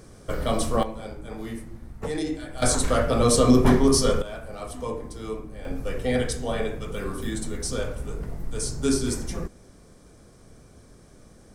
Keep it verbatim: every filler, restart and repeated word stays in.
that comes from, and, and we've, any, I suspect, I know some of the people that said that, and I've spoken to them, and they can't explain it, but they refuse to accept that this, this is the truth.